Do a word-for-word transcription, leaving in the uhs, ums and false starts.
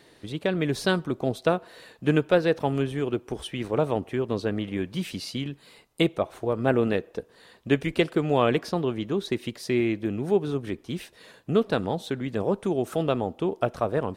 musicale, mais le simple constat de ne pas être en mesure de poursuivre l'aventure dans un milieu difficile et parfois malhonnête. Depuis quelques mois, Alexandre Vido s'est fixé de nouveaux objectifs, notamment celui d'un retour aux fondamentaux à travers un